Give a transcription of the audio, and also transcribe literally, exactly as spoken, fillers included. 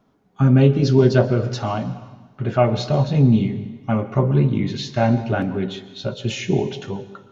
I made these words up over time, but if I were starting new, I would probably use a standard language such as Short Talk.